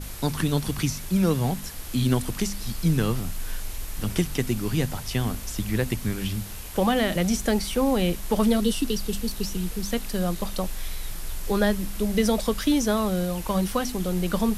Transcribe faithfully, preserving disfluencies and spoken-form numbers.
entre une entreprise innovante et une entreprise qui innove. Dans quelle catégorie appartient Segula Technologies ? Pour moi, la, la distinction, et pour revenir dessus, parce que je pense que c'est le concept important, on a donc des entreprises, hein, euh, encore une fois, si on donne des grandes